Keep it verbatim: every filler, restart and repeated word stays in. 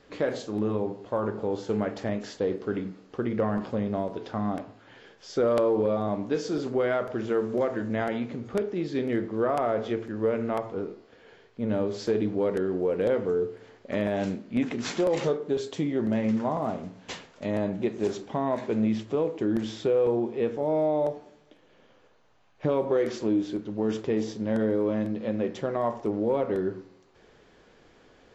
catch the little particles, so my tanks stay pretty pretty darn clean all the time. So um, this is the way I preserve water. Now you can put these in your garage if you're running off of, you know, city water or whatever, and you can still hook this to your main line and get this pump and these filters. So if all hell breaks loose at the worst case scenario and, and they turn off the water,